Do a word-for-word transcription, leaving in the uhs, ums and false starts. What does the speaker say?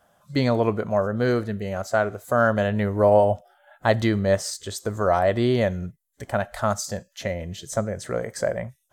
being a little bit more removed and being outside of the firm in a new role, I do miss just the variety and the kind of constant change. It's something that's really exciting.